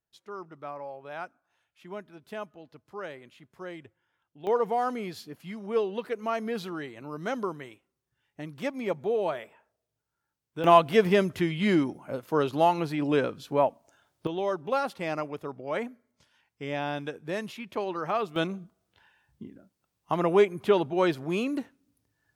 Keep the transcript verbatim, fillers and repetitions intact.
disturbed about all that. She went to the temple to pray, and she prayed, Lord of armies, if you will look at my misery and remember me and give me a boy, then I'll give him to you for as long as he lives. Well, the Lord blessed Hannah with her boy, and then she told her husband, you know, I'm going to wait until the boy's weaned,